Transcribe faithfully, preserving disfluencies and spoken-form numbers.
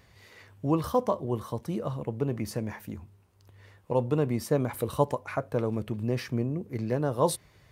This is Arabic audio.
والخطأ والخطيئة ربنا بيسامح فيهم. ربنا بيسامح في الخطأ حتى لو ما تبناش منه، اللي أنا غصب